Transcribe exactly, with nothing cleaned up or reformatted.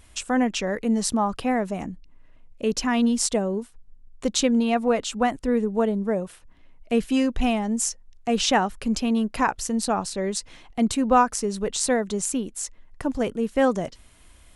furniture in the small caravan, a tiny stove, the chimney of which went through the wooden roof, a few pans, a shelf containing cups and saucers, and two boxes which served as seats, completely filled it.